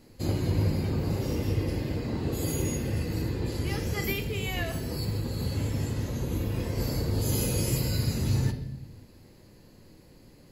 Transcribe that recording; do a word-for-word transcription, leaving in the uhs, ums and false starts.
Use the D P U.